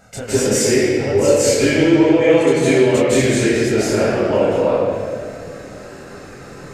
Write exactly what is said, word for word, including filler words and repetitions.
Tennessee, let's do what we always do on Tuesdays this time at one o'clock.